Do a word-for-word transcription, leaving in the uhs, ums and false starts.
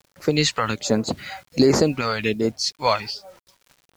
Finished Productions, Gleason provided its voice.